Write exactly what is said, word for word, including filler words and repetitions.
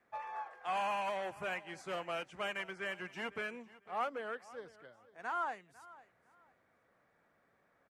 Oh, thank you so much. My name is Andrew Jupin. I'm Eric Siska. And I'm...